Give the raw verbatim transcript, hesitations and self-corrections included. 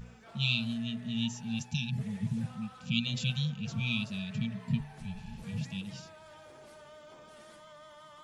Yeah, it, it is it is tough financially as well as uh, trying to cope with, with studies.